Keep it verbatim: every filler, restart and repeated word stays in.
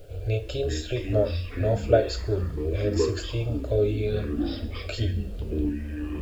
Nankin Street Mall, Northlight School, and sixteen Collyer Quay.